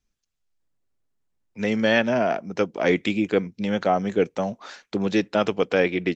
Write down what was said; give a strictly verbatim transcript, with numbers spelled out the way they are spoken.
नहीं, मैं ना मतलब आईटी की कंपनी में काम ही करता हूँ, तो मुझे इतना तो पता है कि